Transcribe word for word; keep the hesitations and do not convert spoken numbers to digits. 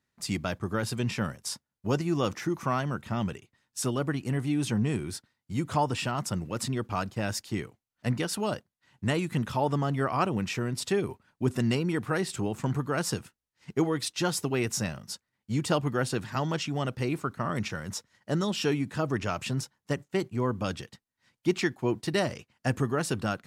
To you by Progressive Insurance. Whether you love true crime or comedy, celebrity interviews or news, you call the shots on what's in your podcast queue. And guess what? Now you can call them on your auto insurance too with the Name Your Price tool from Progressive. It works just the way it sounds. You tell Progressive how much you want to pay for car insurance, and they'll show you coverage options that fit your budget. Get your quote today at progressive dot